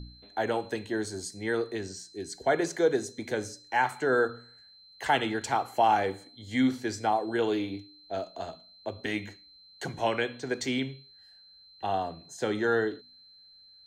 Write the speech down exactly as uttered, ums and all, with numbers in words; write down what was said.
I don't think yours is near is is quite as good, is because after kind of your top five, youth is not really a a, a big component to the team. Um, so you're